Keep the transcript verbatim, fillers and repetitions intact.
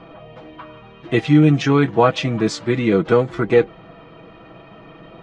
If you enjoyed watching this video, don't forget